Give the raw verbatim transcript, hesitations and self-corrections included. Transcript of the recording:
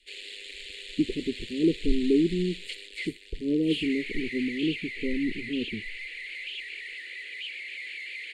Die Kathedrale von Leyden ist teilweise noch in romanischen Formen erhalten.